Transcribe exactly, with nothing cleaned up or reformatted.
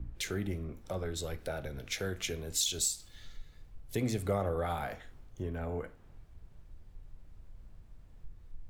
treating others like that in the church, and it's just, things have gone awry, you know.